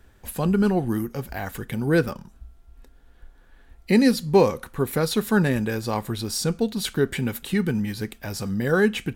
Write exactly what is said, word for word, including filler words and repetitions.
Fundamental Root of African Rhythm. In his book, Professor Fernandez offers a simple description of Cuban music as a marriage between